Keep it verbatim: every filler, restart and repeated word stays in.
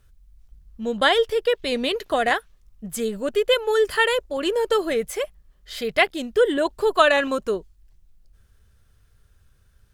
Mobile থেকে payment করা যে গতিতে মূলধারায় পরিণত হয়েছে সেটা কিন্তু লক্ষ্য করার মতো।